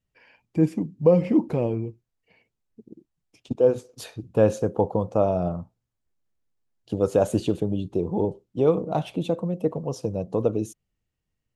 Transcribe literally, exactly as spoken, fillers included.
ter se machucado. Que deve, deve ser por conta que você assistiu filme de terror. E eu acho que já comentei com você, né? Toda vez